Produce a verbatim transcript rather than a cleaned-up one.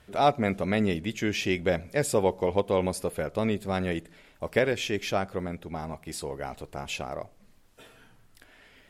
Átment a mennyei dicsőségbe, e szavakkal hatalmazta fel tanítványait a keresztség sákramentumának kiszolgáltatására.